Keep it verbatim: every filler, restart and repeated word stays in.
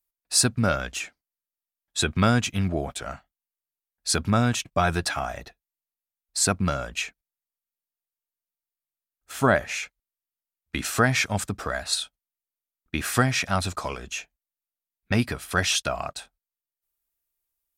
Submerge. Submerge in water. Submerged by the tide. Submerge. Fresh. Be fresh off the press. Be fresh out of college. Make a fresh start.